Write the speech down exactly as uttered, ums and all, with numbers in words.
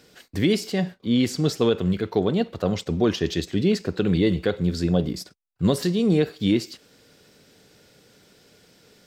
двести, и смысла в этом никакого нет, потому что большая часть людей, с которыми я никак не взаимодействую. Но среди них есть